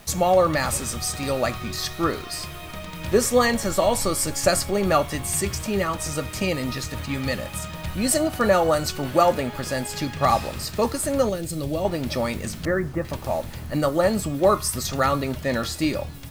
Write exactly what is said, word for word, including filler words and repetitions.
smaller masses of steel like these screws. This lens has also successfully melted sixteen ounces of tin in just a few minutes. Using a Fresnel lens for welding presents two problems. Focusing the lens in the welding joint is very difficult, and the lens warps the surrounding thinner steel.